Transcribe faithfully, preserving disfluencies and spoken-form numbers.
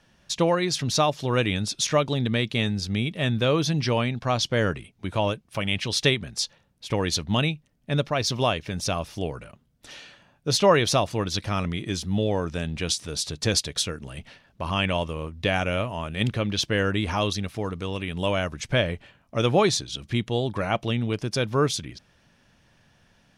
Stories from South Floridians struggling to make ends meet and those enjoying prosperity. We call it Financial Statements, stories of money and the price of life in South Florida. The story of South Florida's economy is more than just the statistics, certainly. Behind all the data on income disparity, housing affordability, and low average pay are the voices of people grappling with its adversities.